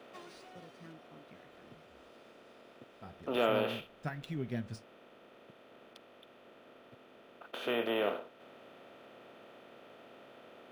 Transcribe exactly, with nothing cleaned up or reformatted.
little town called Jericho. Fabulous. Well, thank you again for... See you.